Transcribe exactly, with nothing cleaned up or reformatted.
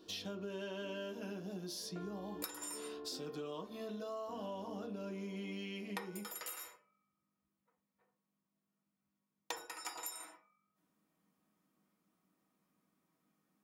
شب سیاه صدای لالایی